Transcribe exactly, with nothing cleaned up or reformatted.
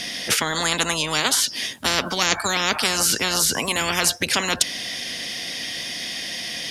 farmland in the U S. Uh, BlackRock is, is, you know, has become a